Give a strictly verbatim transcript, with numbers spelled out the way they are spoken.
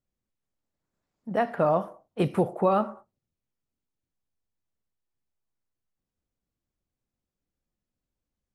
D'accord. Et pourquoi?